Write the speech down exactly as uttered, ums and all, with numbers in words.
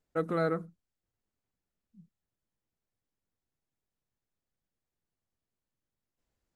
Claro, claro.